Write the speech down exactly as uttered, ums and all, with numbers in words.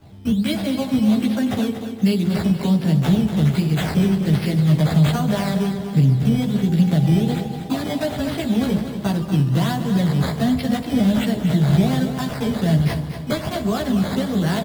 E desenvolvimento infantil. Nele você encontra dicas de receitas de alimentação saudável, brinquedos e brincadeiras e orientações seguras para o cuidado da gestante da criança de zero a seis anos. Baixe agora no celular